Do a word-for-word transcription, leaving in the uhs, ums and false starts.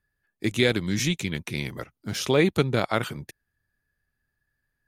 Ik hearde muzyk yn in keamer, in slepende argentine.